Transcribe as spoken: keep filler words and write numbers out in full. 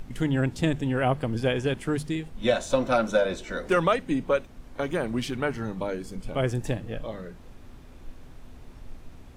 between your intent and your outcome. Is that is that true, Steve? Yes, sometimes that is true. There might be, but again, we should measure him by his intent. By his intent, yeah. All right.